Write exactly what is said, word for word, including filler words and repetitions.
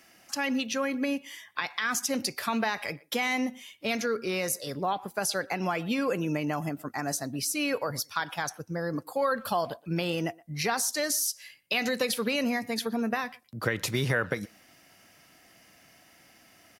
time he joined me. I asked him to come back again. Andrew is a law professor at N Y U, and you may know him from M S N B C or his podcast with Mary McCord called Main Justice. Andrew, thanks for being here. Thanks for coming back. Great to be here. But